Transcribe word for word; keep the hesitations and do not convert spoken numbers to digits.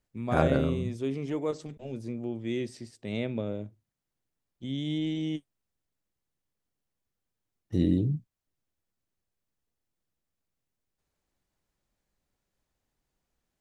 Caramba. Mas hoje em dia eu gosto muito de desenvolver sistema e E